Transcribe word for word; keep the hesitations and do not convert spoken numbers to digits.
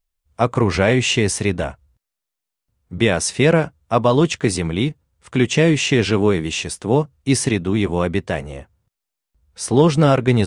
Окружающая среда. Биосфера – оболочка Земли, включающая живое вещество и среду его обитания. Сложно организованная